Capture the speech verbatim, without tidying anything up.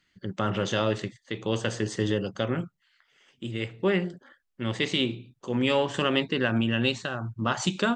el pan rallado y se, se cosa, se sella la carne. Y después, no sé si comió solamente la milanesa básica